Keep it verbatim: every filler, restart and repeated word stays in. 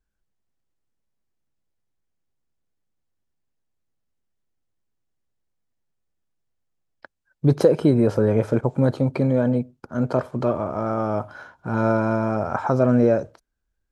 بالتأكيد يا صديقي، فالحكومات يمكن يعني أن ترفض آه، آه، حظرا